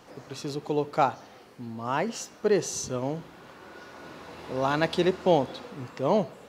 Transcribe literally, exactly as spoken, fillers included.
Eu preciso colocar mais pressão lá naquele ponto. Então,